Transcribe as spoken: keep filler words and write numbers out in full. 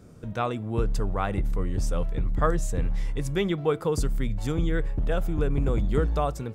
Dollywood to ride it for yourself in person. It's been your boy Coaster Freak Junior Definitely let me know your thoughts in the